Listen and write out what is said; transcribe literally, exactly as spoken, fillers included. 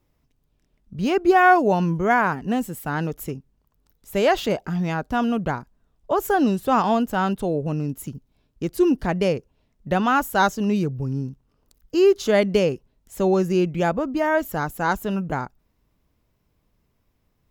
Bea biara wɔ mbra a ne nsesaa no te. Sɛ yɛhwɛ ahweatam no do a, osiane nsu a ɔntaa ntɔ wɔ hɔ no nti, yɛtum ka dɛ dɛm asase no yɛ bonyin. Iyi kyerɛ dɛ sɛ wɔdze aduaba biara si asase no do a,